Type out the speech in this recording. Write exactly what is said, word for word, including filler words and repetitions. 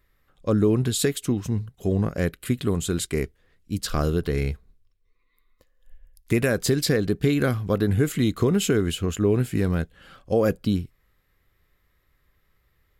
og lånte seks tusind kroner af et kviklånsselskab i tredive dage. Det, der tiltalte Peter, var den høflige kundeservice hos lånefirmaet, og at de